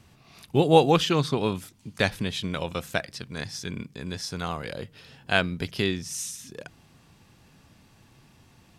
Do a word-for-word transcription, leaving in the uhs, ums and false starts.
What what what's your sort of definition of effectiveness in, in this scenario? Um, because